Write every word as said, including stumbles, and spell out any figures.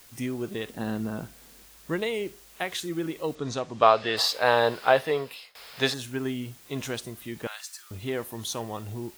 deal with it. And uh, Renee actually really opens up about this, and I think this is really interesting for you guys to hear from someone who